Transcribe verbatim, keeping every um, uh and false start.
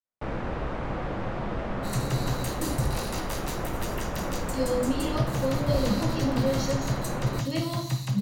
Teodomiro fue uno de los últimos reyes suevos